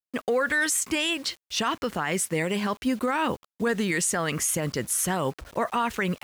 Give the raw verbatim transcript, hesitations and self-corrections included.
order stage? Shopify's there to help you grow. Whether you're selling scented soap or offering